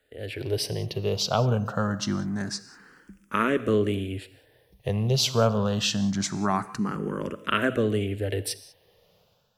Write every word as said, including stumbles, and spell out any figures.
as you're listening to this, I would encourage you in this. I believe, and this revelation just rocked my world. I believe that it's